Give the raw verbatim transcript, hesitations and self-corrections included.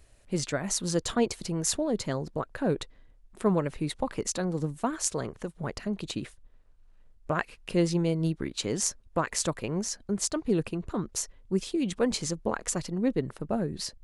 His dress was a tight-fitting swallow-tailed black coat, from one of whose pockets dangled a vast length of white handkerchief. Black kerseymere knee breeches, black stockings, and stumpy-looking pumps, with huge bunches of black satin ribbon for bows.